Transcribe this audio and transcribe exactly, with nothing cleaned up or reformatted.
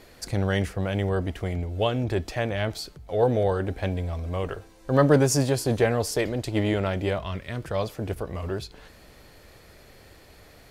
This can range from anywhere between one to ten amps or more depending on the motor. Remember, this is just a general statement to give you an idea on amp draws for different motors.